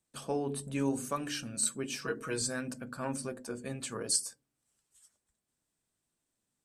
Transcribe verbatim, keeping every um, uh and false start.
hold dual functions which represent a conflict of interest.